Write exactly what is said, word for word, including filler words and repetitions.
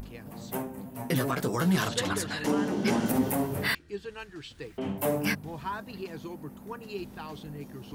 இல்ல படத்தை உடனே ஆரம்பிச்சலாம். Is an understatement. Mojave has over twenty-eight thousand acres